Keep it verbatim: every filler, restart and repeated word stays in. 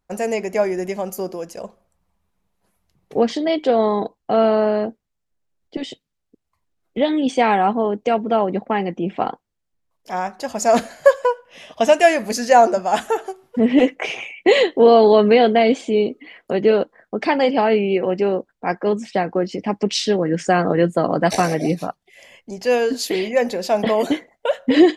在那个钓鱼的地方坐多久？我是那种呃，就是扔一下，然后钓不到我就换一个地方。啊，这好像好像钓鱼不是这样的吧？我我没有耐心，我就我看到一条鱼，我就把钩子甩过去，它不吃我就算了，我就走，我再换个地方。你这属于愿者上钩。